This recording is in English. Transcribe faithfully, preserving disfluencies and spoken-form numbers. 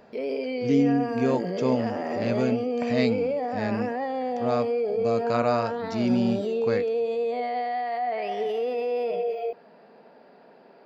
Lim Yok Chong, Evan Heng, and Prabhakara Jimmy Quek.